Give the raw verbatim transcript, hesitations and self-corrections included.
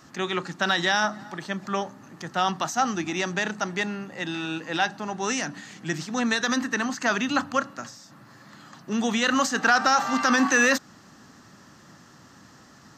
Creo que los que están allá, por ejemplo, que estaban pasando y querían ver también el, el acto, no podían. Y les dijimos inmediatamente, tenemos que abrir las puertas. Un gobierno se trata justamente de eso.